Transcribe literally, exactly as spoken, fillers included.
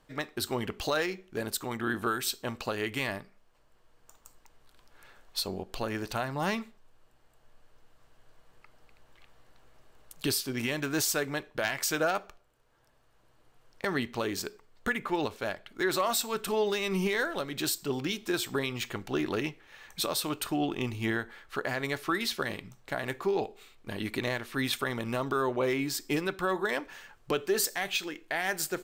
segment is going to play, then it's going to reverse and play again. So we'll play the timeline. Gets to the end of this segment, backs it up, and replays it. Pretty cool effect. There's also a tool in here. Let me just delete this range completely. There's also a tool in here for adding a freeze frame. Kind of cool. Now you can add a freeze frame a number of ways in the program, but this actually adds the